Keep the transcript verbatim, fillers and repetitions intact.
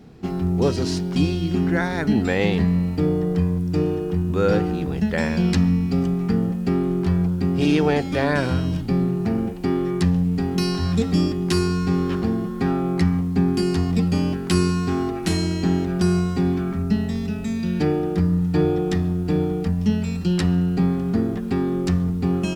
was a speedy driving man, but he went down, he went down.